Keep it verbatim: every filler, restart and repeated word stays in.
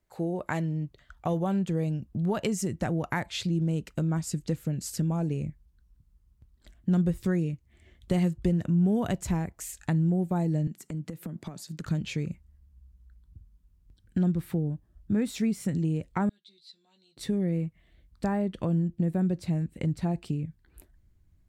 cool and are wondering, what is it that will actually make a massive difference to Mali? Number three, there have been more attacks and more violence in different parts of the country. Number four, most recently, Amadou Toumani Touré died on November tenth in Turkey.